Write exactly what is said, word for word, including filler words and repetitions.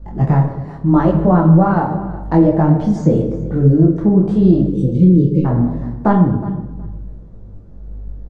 นะคะหมายความว่าอัยการพิเศษหรือผู้ที่เห็นให้มีการตั้ง